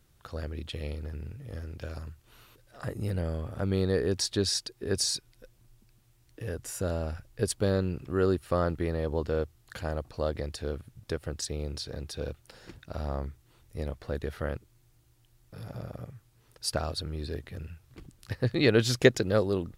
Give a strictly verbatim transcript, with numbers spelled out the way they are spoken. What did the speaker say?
Calamity Jane, and and um, I, you know, I mean, it, it's just it's it's uh, it's been really fun being able to kind of plug into different scenes and to um, you know, play different uh, styles of music, and you know, just get to know little